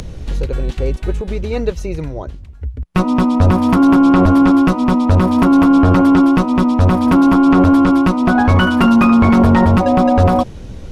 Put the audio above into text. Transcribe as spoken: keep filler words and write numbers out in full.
instead of any fates, which will be the end of season one.